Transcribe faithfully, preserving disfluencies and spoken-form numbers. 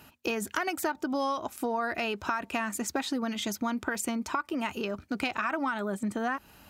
is unacceptable for a podcast, especially when it's just one person talking at you. Okay, I don't want to listen to that.